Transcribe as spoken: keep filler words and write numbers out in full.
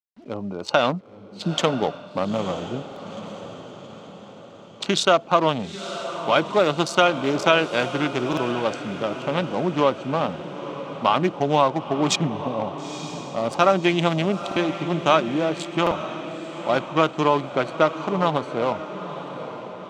여러분들의 사연, 신청곡 만나봐야죠. 칠사팔오 님. 와이프가 여섯 살, 네 살 애들을 데리고 놀러 갔습니다. 처음엔 너무 좋았지만 마음이 공허하고 보고 싶네요. 아, 사랑쟁이 형님은 제 기분 다 이해하시죠? 와이프가 돌아오기까지 딱 하루 남았어요.